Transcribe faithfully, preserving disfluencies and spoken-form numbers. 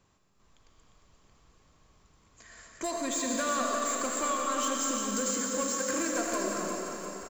Похуй, всегда в кафе у нас же все до сих пор закрыто толком.